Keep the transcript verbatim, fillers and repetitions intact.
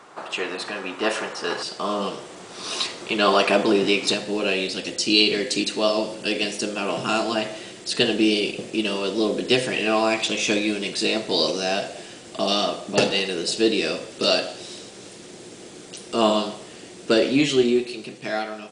But sure, there's going to be differences. Um, you know, like I believe the example would I use like a T eight or a T twelve against a metal highlight. It's going to be, you know, a little bit different, and I'll actually show you an example of that uh, by the end of this video. But, um, but usually you can compare. I don't know.